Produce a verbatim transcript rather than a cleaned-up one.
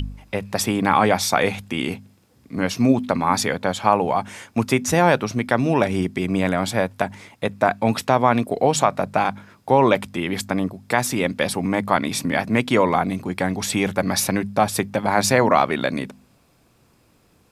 että siinä ajassa ehtii myös muuttamaan asioita, jos haluaa. Mutta sitten se ajatus, mikä mulle hiipii mieleen, on se, että, että onko tämä vaan niinku osa tätä kollektiivista niinku käsienpesun mekanismia, että mekin ollaan niinku ikään kuin siirtämässä nyt taas sitten vähän seuraaville niitä